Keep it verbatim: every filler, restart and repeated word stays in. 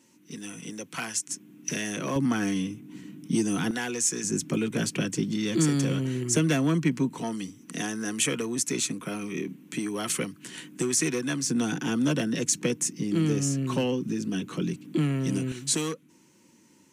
you know, in the past, uh, all my, you know, analysis is political strategy, et cetera. Mm. Sometimes when people call me, and I'm sure the Woo Station P U from, they will say that no, I'm not an expert in mm. this. Call this my colleague. Mm. You know, so